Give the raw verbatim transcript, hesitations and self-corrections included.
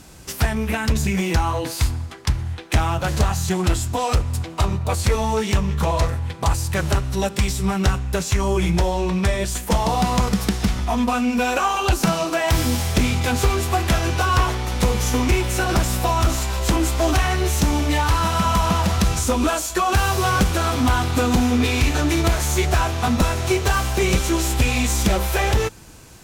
Fem grans ideals, cada classe un esport, amb passió i amb cor. Bàsquet, atletisme, natació i molt més fort. Amb banderoles al vent i cançons per cantar, tots units a l'esforç, junts podem somiar. Som l'escola Blat de Mata, unida en diversitat, amb equitat i justícia fent